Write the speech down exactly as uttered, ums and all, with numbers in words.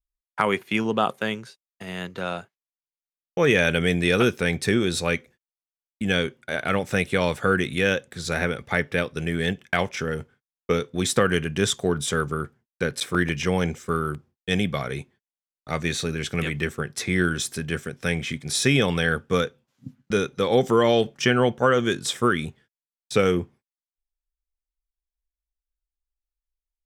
how we feel about things, and uh Well, yeah, and I mean the other thing too is like, you know, I I don't think y'all have heard it yet because I haven't piped out the new in- outro, but we started a Discord server that's free to join for anybody. Obviously, there's going to be yep. different tiers to different things you can see on there, but the the overall general part of it is free. So